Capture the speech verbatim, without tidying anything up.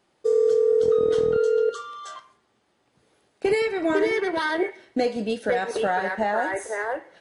Good day, everyone. Good day, everyone. Maggie B for Apps for iPads.